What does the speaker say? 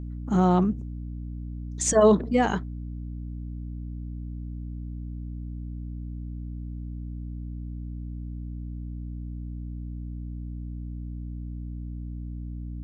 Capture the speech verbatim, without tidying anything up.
Um, so yeah.